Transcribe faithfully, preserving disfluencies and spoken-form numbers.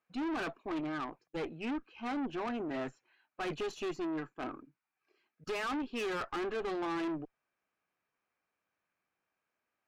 do want to point out that you can join this by just using your phone. Down here under the line